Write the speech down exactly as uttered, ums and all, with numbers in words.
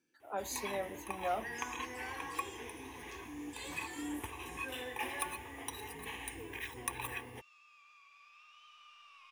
I've seen everything now.